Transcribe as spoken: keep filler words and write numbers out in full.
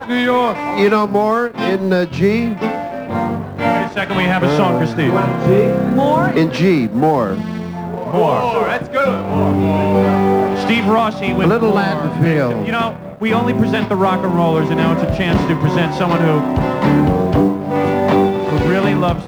New York. You know more in uh, G? Wait a second, we have a song for Steve. G? More? In G, more. More. More, that's good. More, more. Steve Rossi with a little more. Latin feel. You know, we only present the rock and rollers, and now it's a chance to present someone who, who really loves